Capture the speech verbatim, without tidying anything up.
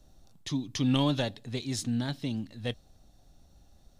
to, to know that there is nothing that